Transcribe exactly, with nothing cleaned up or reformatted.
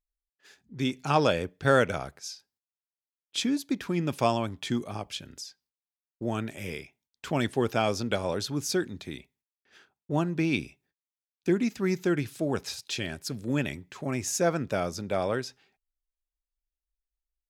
The Allais paradox. Choose between the following two options. one A, twenty-four thousand dollars with certainty. one B, thirty-three thirty-fourths chance of winning twenty-seven thousand dollars